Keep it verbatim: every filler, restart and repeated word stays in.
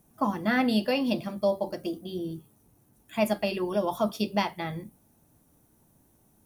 ก่อนหน้านี้ก็ยังเห็นทำตัวปกติดีใครจะไปรู้เหรอว่าเขาคิดแบบนั้น